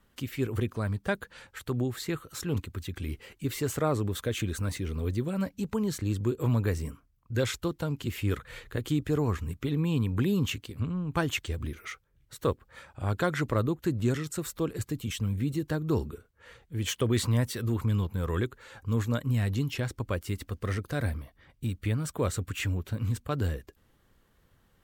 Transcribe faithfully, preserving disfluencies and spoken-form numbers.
кефир в рекламе так, чтобы у всех слюнки потекли, и все сразу бы вскочили с насиженного дивана и понеслись бы в магазин. Да что там кефир? Какие пирожные, пельмени, блинчики? М-м, пальчики оближешь. Стоп, а как же продукты держатся в столь эстетичном виде так долго? Ведь чтобы снять двухминутный ролик, нужно не один час попотеть под прожекторами, и пена с кваса почему-то не спадает.